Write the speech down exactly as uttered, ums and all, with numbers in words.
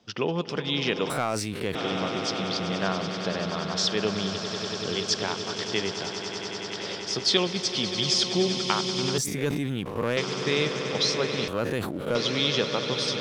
Už dlouho tvrdí, že dochází ke klimatickým změnám, které má na svědomí lidská aktivita. Sociologický výzkum a investigativní projekty v posledních letech ukazují, že tato